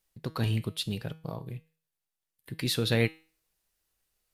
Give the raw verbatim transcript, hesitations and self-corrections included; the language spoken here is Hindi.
तो कहीं कुछ नहीं कर पाओगे, क्योंकि सोसाइटी